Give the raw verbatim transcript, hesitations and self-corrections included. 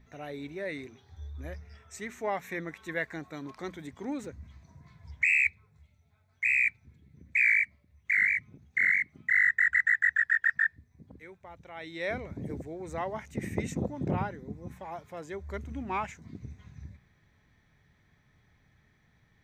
trairia ele, né? Se for a fêmea que estiver cantando o canto de cruza, eu, para atrair ela, eu vou usar o artifício contrário, eu vou fa- fazer o canto do macho.